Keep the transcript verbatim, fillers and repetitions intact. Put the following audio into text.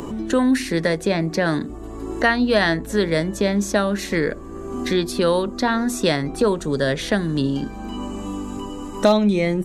忠实的见证，甘愿自人间消逝，只求彰显救主的圣名。当年